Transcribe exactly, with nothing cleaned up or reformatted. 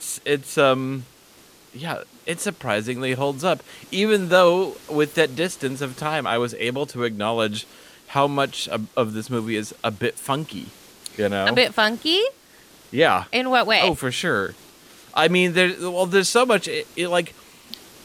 it's it's um yeah, it surprisingly holds up, even though with that distance of time I was able to acknowledge how much of, of this movie is a bit funky, you know? A bit funky? Yeah. In what way? Oh, for sure. I mean, there well there's so much it, it like